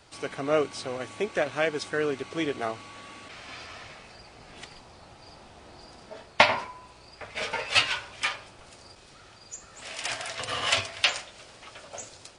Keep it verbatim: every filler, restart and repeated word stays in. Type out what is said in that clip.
to come out, so I think that hive is fairly depleted now.